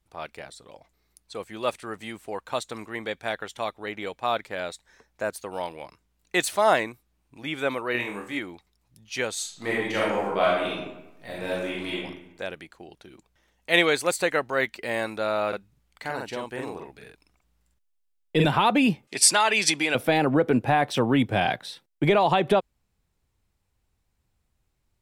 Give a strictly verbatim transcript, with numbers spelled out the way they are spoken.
podcast at all. So if you left a review for Custom Green Bay Packers Talk Radio Podcast, that's the wrong one. It's fine. Leave them a rating and review. Just maybe jump over by me and then leave me one. That'd be cool too. Anyways, let's take our break and uh, kind of jump in a little bit. In the hobby, it's not easy being a fan of ripping packs or repacks. We get all hyped up